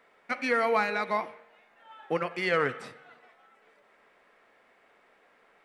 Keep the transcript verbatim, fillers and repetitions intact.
Not hear a while ago. Or not hear it.